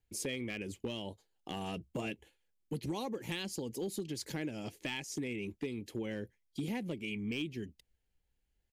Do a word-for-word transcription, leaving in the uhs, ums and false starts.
saying that as well. Uh, but with Robert Hassel, it's also just kind of a fascinating thing to where he had like a major